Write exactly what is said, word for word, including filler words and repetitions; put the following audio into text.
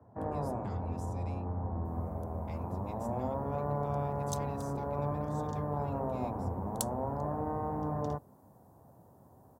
is not in the city, and it's not like, uh, it's kind of stuck in the middle, so they're playing gigs.